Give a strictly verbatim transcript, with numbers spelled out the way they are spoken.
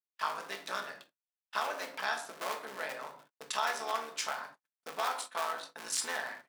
How had they done it? How had they passed the broken rail, the ties along the track, the boxcars, and the snag?